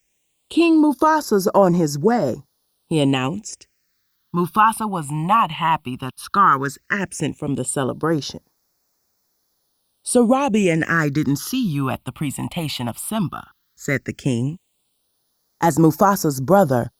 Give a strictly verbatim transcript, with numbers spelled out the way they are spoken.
"King Mufasa's on his way," he announced. Mufasa was not happy that Scar was absent from the celebration. "Sarabi and I didn't see you at the presentation of Simba," said the king. As Mufasa's brother,